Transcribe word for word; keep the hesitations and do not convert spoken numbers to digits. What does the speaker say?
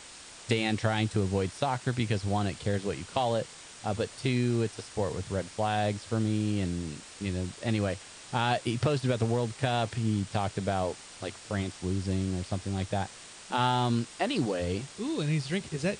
Dan trying to avoid soccer because, one, it cares what you call it, uh, but two, it's a sport with red flags for me. And, you know, anyway, uh, he posted about the World Cup. He talked about like France losing or something like that. Um, anyway. Ooh, and he's drinking. Is that